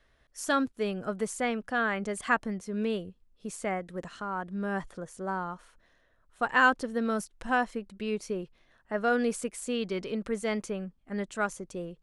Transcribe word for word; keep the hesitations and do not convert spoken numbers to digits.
"Something of the same kind has happened to me," he said with a hard, mirthless laugh. "For out of the most perfect beauty I have only succeeded in presenting an atrocity.